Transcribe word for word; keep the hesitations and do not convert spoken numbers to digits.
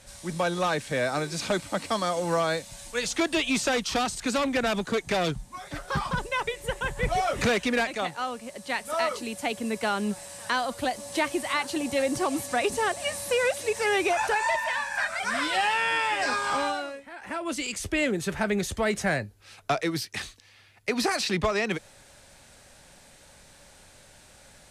with my life here, and I just hope I come out all right. Well, it's good that you say trust, because I'm going to have a quick go. Oh, no, don't. No. Claire, give me that okay. gun. Oh, Jack's no. actually taking the gun out of Claire. Jack is actually doing Tom's spray tan. He's seriously doing it. Don't miss it. Yes! No. Uh, how, how was the experience of having a spray tan? Uh, it was, it was actually, by the end of it,